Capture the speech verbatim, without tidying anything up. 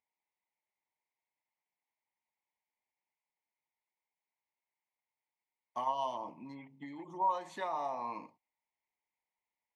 哦，你比如说像